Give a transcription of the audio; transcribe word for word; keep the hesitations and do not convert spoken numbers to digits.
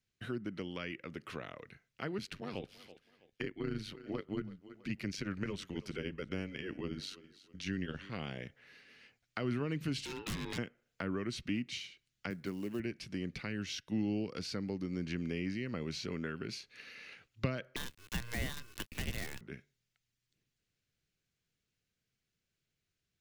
heard the delight of the crowd. I was twelve. It was what would be considered middle school today, but then it was junior high. I was running for student. I wrote a speech. I delivered it to the entire school assembled in the gymnasium. I was so nervous. But